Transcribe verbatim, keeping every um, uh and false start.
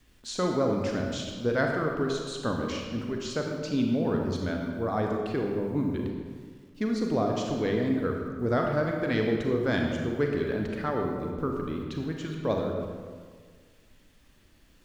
so well entrenched that after a brisk skirmish in which seventeen more of his men were either killed or wounded, he was obliged to weigh anchor without having been able to avenge the wicked and cowardly perfidy to which his brother